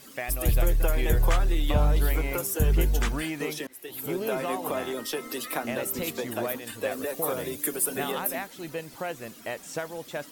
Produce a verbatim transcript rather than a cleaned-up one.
fan noise on your computer, phones ringing, people breathing. You lose all of that, and it takes you right into that recording. Now, I've actually been present at several chess